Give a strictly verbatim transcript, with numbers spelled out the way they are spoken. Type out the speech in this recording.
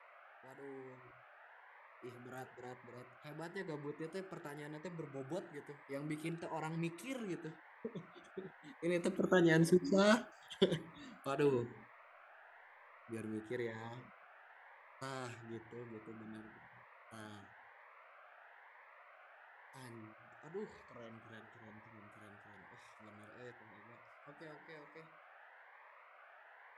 Waduh. Ih, berat berat berat. Hebatnya gabutnya teh pertanyaannya teh berbobot gitu. Yang bikin teh orang mikir gitu. Ini tuh pertanyaan susah. Waduh, biar mikir ya. Nah, gitu gitu benar. Nah, an aduh keren keren keren keren keren keren. Oh, bener eh Kang Ega. Oke oke oke.